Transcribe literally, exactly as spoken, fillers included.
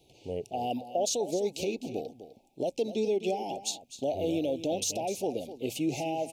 Right. Um, also very capable. Let them do their jobs. Let, you know, don't stifle them. If you have